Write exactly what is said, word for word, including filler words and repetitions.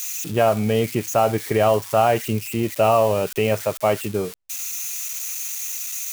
já meio que sabe criar o site em si e tal, tem essa parte do